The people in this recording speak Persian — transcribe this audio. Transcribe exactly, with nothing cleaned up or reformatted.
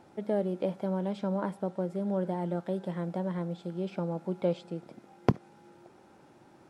دارید. احتمالا شما اسباب بازی مورد علاقه‌ای که همدم همیشگی شما بود داشتید.